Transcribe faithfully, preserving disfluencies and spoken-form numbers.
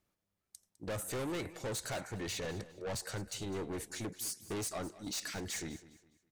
The filmic postcard tradition was continued with clips based on each country.